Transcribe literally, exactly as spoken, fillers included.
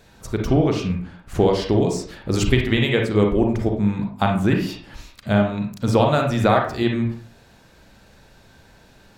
rhetorischen Vorstoß, also spricht weniger jetzt über Bodentruppen an sich, ähm, sondern sie sagt eben,